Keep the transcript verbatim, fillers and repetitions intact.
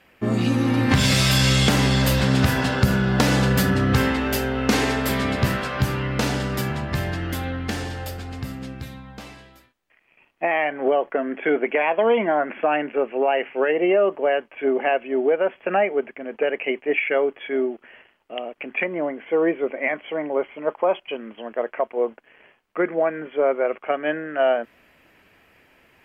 And welcome to The Gathering on Signs of Life Radio. Glad to have you with us tonight. We're going to dedicate this show to a continuing series of answering listener questions. We've got a couple of good ones uh, that have come in. Uh,